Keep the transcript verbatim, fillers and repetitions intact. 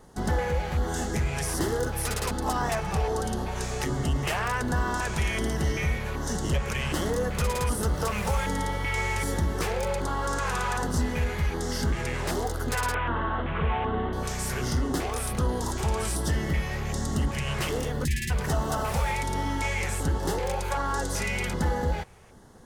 И сердце купая боль, ты меня набери, я приеду за тобой. Дома один, шире окна открой, свежий воздух пусти, не пьяней, блядь, головой, если плохо тебе.